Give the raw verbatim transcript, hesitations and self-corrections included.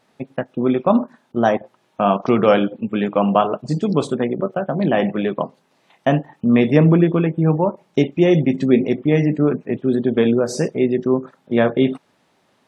তাক কি বুলি কম light crude oil বুলি কম বা যেটো বস্তু থাকিব তাক আমি light bully com and medium বুলি কলে কি হ'ব এপিআই বিটুইন এপিআই যেটো এটো যেটো ভ্যালু আছে এই যেটো ইয়াৰ এই